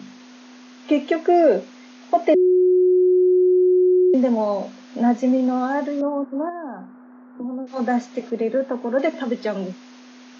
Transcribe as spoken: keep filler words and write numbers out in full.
結局ホテルでも馴染みのあるようなものを出してくれるところで食べちゃうんです。